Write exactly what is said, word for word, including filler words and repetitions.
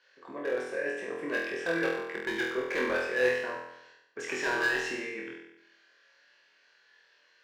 Como le gusta Destino Final que salga, porque pues yo creo que en base a esa, pues que se van a decidir.